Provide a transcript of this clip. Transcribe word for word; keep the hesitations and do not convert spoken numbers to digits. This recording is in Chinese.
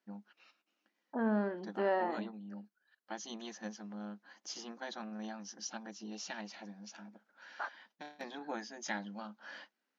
用，嗯，对吧？偶尔用一用，把自己捏成什么奇形怪状的样子，上个街吓一吓人啥的。但如果是假如啊，